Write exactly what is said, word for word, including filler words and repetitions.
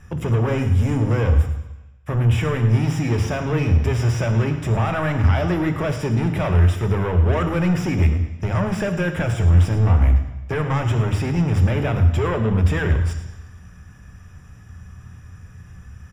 for the way you live. From ensuring easy assembly and disassembly to honoring highly requested new colors for their award-winning seating, they always have their customers in mind. Their modular seating is made out of durable materials